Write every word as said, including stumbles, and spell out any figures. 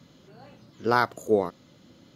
ลาบคั่ว